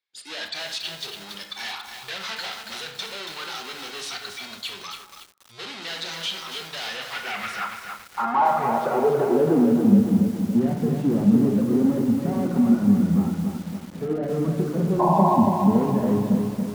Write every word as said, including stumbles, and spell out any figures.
tsiya ta cikin tabo da kaya. Don haka ba zan taɓa yin wani abin da zai sa ka fi mu kyau ba. Wurin ya ji haushin abin da ya faɗa masa. Amma ka wasu abin da Alhaji ya san cewa ba zai taɓa yi mai kyakkyawa kamar annabi ba. Sai ya yi matuƙar farin ciki da yadda ya yi.